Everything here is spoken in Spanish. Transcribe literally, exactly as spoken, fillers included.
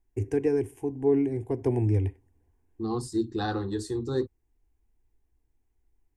historia del fútbol en cuanto a mundiales. No, sí, claro, yo siento de